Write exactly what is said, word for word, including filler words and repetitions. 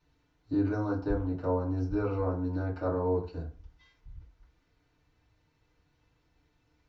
елена темникова не сдерживай меня караоке